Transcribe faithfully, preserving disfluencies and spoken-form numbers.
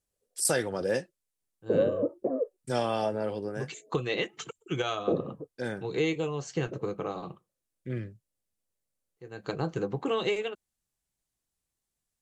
最後まで。うん。ああ、なるほどね。結構ね、エンドロールが、うん。もう映画の好きなとこだから、うん。で、なんか、なんていうの、僕の映画の